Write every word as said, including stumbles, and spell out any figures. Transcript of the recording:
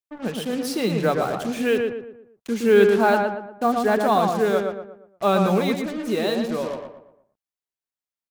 很生气，你知道吧？就是就是他当时还正好是呃农历春节，你知道。